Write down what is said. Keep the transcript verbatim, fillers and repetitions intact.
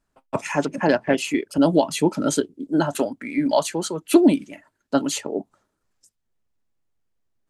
拍着拍来拍去，可能网球可能是那种比羽毛球是不是重一点那种球。